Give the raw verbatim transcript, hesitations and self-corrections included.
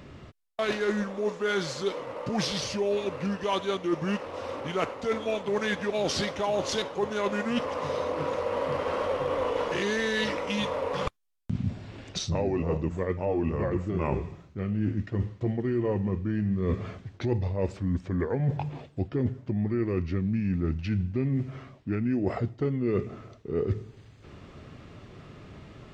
Il y a eu une mauvaise position du gardien de but. Il a tellement donné durant ces quarante-cinq premières minutes. Et il... حاول هدف حاول هدف نعم يعني كانت تمريرة ما بين طلبها في في العمق وكانت تمريرة جميلة جدا يعني وحتى